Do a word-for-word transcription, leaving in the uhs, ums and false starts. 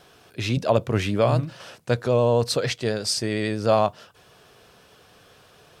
žít, ale prožívat. Mm-hmm. Tak co ještě si za